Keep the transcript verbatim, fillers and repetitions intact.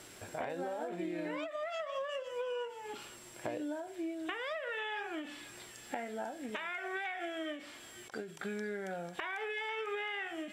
I love you. I love you. I love you. Good girl.